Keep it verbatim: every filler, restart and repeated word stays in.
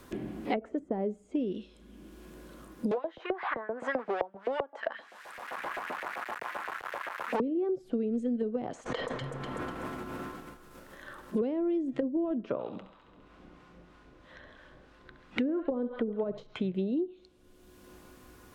Exercise C. Wash your hands in warm water. William swims in the west. Where is the wardrobe? Do you want to watch T V?